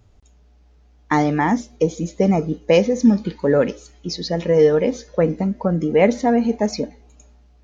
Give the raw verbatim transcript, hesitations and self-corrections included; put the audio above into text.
Además, existen allí peces multicolores y sus alrededores cuentan con diversa vegetación.